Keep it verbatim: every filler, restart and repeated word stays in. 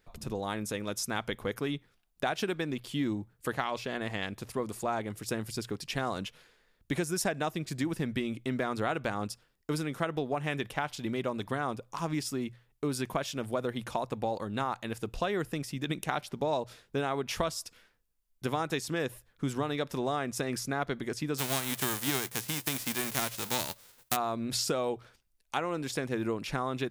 to the line and saying, let's snap it quickly. That should have been the cue for Kyle Shanahan to throw the flag and for San Francisco to challenge, because this had nothing to do with him being inbounds or out of bounds. It was an incredible one-handed catch that he made on the ground. Obviously, it was a question of whether he caught the ball or not. And if the player thinks he didn't catch the ball, then I would trust Devontae Smith, who's running up to the line saying snap it because he doesn't want you to review it because he thinks he didn't catch the ball. Um, so I don't understand how they don't challenge it.